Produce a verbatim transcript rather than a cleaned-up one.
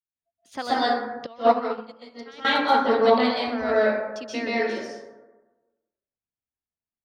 Celentorum in the time of the Roman Emperor Tiberius.